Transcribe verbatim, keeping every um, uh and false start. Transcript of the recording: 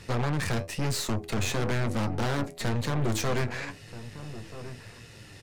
زمان خطی صبح تا شبه و بعد کم کم دچار